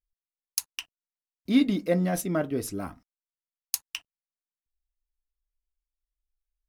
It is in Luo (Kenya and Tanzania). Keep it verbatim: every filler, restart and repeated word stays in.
Idi en nyasi mar Jo-Islam.